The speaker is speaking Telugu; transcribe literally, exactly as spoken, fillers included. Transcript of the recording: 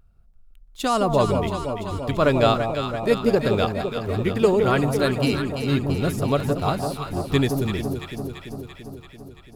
చాలా బాగుంది. వృత్తిపరంగా, వ్యక్తిగతంగా రెండిటిలో రాణించడానికి నీకున్న సమర్థత స్ఫూర్తినిస్తుంది.